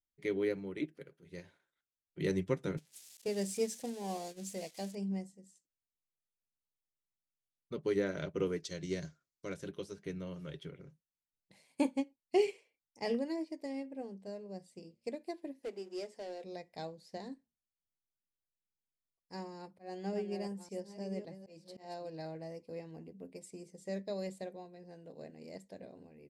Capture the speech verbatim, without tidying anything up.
que voy a morir, pero pues ya, ya no importa, ¿verdad? Pero sí es como, no sé, de acá a seis meses. No, pues ya aprovecharía para hacer cosas que no, no he hecho, ¿verdad? Alguna vez yo también me he preguntado algo así. Creo que preferiría saber la causa, ah, para no vivir ansiosa de la fecha o la hora de que voy a morir, porque si se acerca voy a estar como pensando, bueno, ya esta hora va a morir.